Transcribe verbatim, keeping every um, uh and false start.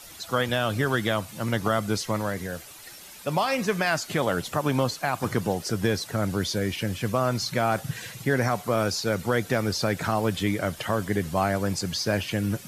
It's right now. Here we go. I'm going to grab this one right here. The Minds of Mass Killer. It's probably most applicable to this conversation. Siobhan Scott here to help us uh, break down the psychology of targeted violence, obsession,